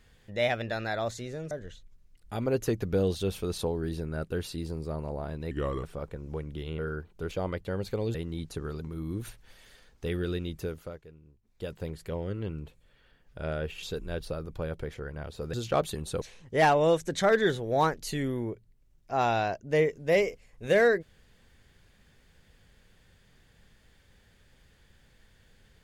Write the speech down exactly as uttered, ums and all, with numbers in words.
They haven't done that all season. Chargers. I'm going to take the Bills just for the sole reason that their season's on the line. They got to fucking win game. Or their Sean McDermott's going to lose. They need to really move. They really need to fucking get things going and uh, sitting outside of the playoff picture right now. So this is job soon. So yeah, well, if the Chargers want to, uh, they they they're.